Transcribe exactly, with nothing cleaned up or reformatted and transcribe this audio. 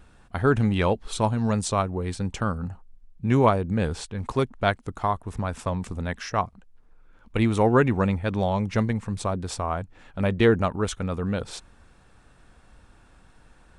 I heard him yelp, saw him run sideways and turn, knew I had missed, and clicked back the cock with my thumb for the next shot. But he was already running headlong, jumping from side to side, and I dared not risk another miss.